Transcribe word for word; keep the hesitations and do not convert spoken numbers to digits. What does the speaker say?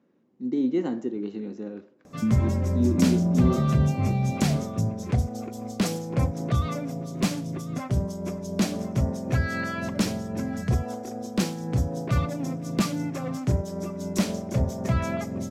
They just answer the question yourself. You, you, you, you.